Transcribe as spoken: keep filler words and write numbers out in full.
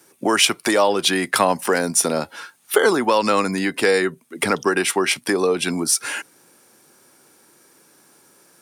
worship theology conference, and a fairly well-known in the U K kind of British worship theologian was